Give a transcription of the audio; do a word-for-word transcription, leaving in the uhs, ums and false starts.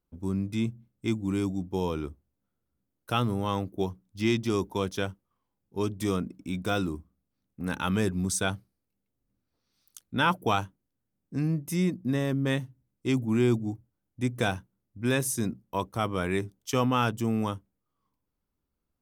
bụ ndị egwuregwu bọọlụ Kanu Nwankwo, J J Okocha, Odion Ighalo na Ahmed Musa, nakwa ndị na-eme egwuregwu dịka Blessing Okabare, Chioma Ajunwa,